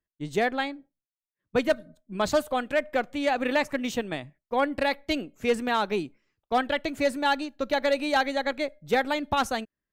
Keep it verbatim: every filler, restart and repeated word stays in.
ये Z line. भाई जब मसल्स कॉन्ट्रैक्ट करती है अभी रिलैक्स कंडीशन में, कॉन्ट्रैक्टिंग फेज में आ गई, कॉन्ट्रैक्टिंग फेज में आ गई तो क्या करेगी, आगे जाकर के जेड लाइन पास आएंगे।